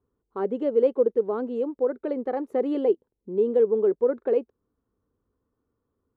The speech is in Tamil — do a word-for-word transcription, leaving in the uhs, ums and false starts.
அதிக விலை கொடுத்து வாங்கியும் பொருட்களின் தரம் சரியில்லை. நீங்கள் உங்கள் பொருட்களை